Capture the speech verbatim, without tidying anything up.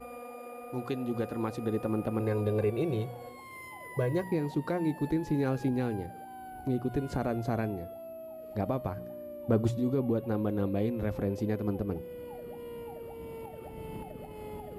mungkin juga termasuk dari teman-teman yang dengerin ini, banyak yang suka ngikutin sinyal-sinyalnya, ngikutin saran-sarannya. Gak apa-apa, bagus juga buat nambah-nambahin referensinya teman-teman.